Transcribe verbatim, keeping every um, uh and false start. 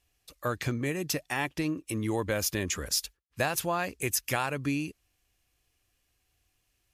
are committed to acting in your best interest. That's why it's gotta be